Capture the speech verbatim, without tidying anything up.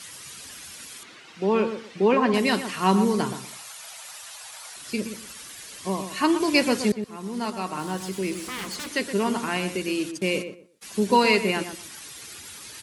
뭘, 뭘 하냐면 다문화. 지금 어, 한국에서 지금 다문화가 많아지고 있고 실제 그런 아이들이 제 국어에 대한